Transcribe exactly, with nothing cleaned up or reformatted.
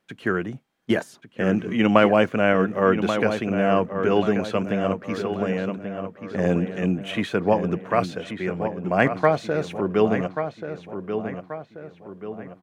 Security. Yes. Security. And, you know, my yes. wife and I are, are you know, discussing now are building something on a piece of land. And and she said, what would the process be? I'm like, my process for building a process for building a process for building a